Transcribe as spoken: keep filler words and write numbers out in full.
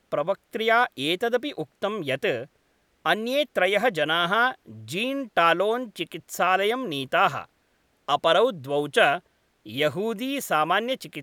प्रवक्त्र्या एतदपि उक्तं यत् अन्ये त्रयः जनाः जीन् टालोन् चिकित्सालयं नीताः, अपरौ द्वौ च यहूदीसामान्यचिकित्सालयं प्रति गताः।